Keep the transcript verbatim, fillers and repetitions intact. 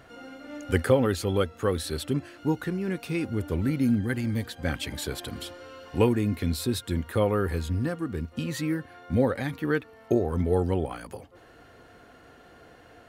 The Color Select Pro system will communicate with the leading ready-mix batching systems. Loading consistent color has never been easier, more accurate, or more reliable.